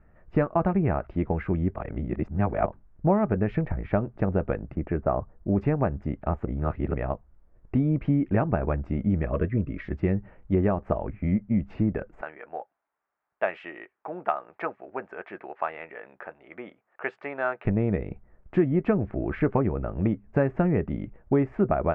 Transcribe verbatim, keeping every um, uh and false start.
向澳大利亚提供数以百米的疫苗。墨尔本的生产商将在本地制造五千万剂阿斯利皮疫苗，第一批两百万剂疫苗的运抵时间也要早于预期的三月末。但是，工党政府问责制度发言人肯尼利 （Christina Keneally） 质疑政府是否有能力在三月底为四百万